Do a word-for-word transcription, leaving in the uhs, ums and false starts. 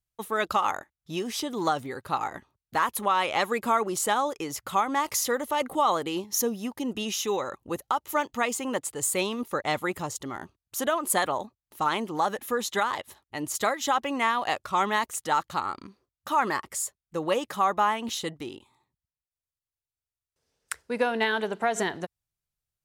For a car, you should love your car. That's why every car we sell is CarMax certified quality, so you can be sure with upfront pricing that's the same for every customer. So don't settle. Find love at first drive and start shopping now at CarMax dot com. CarMax, the way car buying should be. We go now to the president.